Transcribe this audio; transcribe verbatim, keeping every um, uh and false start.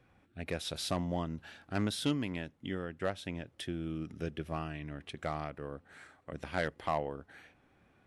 I guess, a someone. I'm assuming it. You're addressing it to the divine or to God or, or the higher power.